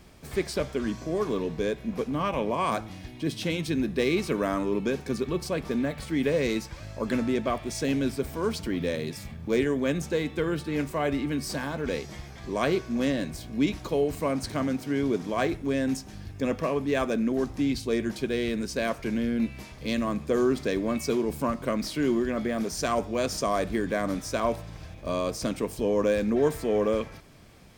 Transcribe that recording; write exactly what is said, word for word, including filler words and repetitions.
Fix up the report a little bit, but not a lot. Just changing the days around a little bit because it looks like the next three days are going to be about the same as the first three days. Later Wednesday, Thursday, and Friday, even Saturday. Light winds. Weak cold fronts coming through with light winds. Going to probably be out of the northeast later today and this afternoon and on Thursday. Once the little front comes through, we're going to be on the southwest side here down in south uh, central Florida and north Florida.